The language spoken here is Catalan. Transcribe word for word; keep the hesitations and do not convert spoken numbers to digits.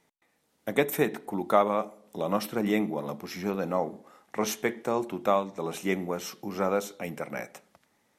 Aquest fet col·locava la nostra llengua en la posició de nou respecte al total de les llengües usades a Internet.